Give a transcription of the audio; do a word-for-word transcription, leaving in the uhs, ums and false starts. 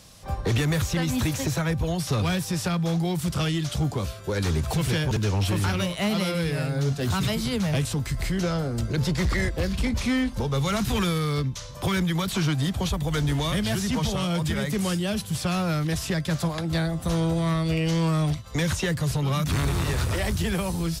Eh bien merci Mistrix, c'est sa réponse. Ouais c'est ça, bon en gros faut travailler le trou quoi. Ouais elle, elle est complètement dérangée. Ah mais elle, ah, elle, elle, elle est ravagée même. Avec son cucu là. Le petit cucu. Le cucu. Bon bah voilà pour le problème du mois de ce jeudi, prochain problème du mois. Et merci jeudi prochain, pour euh, tous les témoignages, tout ça. Euh, merci à Cassandra. Merci à Cassandra. Et à Gaylor aussi.